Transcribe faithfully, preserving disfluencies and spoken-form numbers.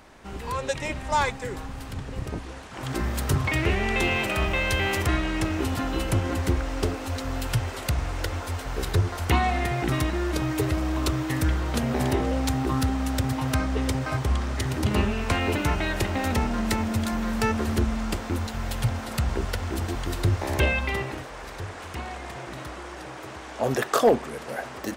On the deep fly too. On the Cold River, the